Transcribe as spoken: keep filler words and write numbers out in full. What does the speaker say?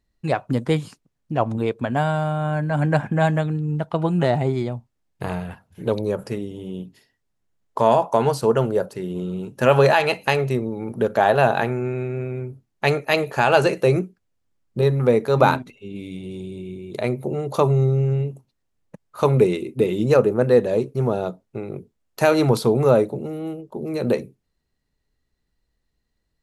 gặp những cái đồng nghiệp mà nó nó nó nó nó, nó có vấn đề hay gì không? À, đồng nghiệp thì có có một số đồng nghiệp thì thật ra với anh ấy, anh thì được cái là anh anh anh khá là dễ tính, nên về cơ bản Ừ. thì anh cũng không không để để ý nhiều đến vấn đề đấy, nhưng mà ừ, theo như một số người cũng cũng nhận định